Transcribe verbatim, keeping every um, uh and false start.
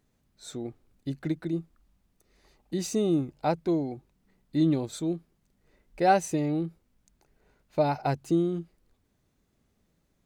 Su ikrikri isi ato inyoso ke aseun fa ati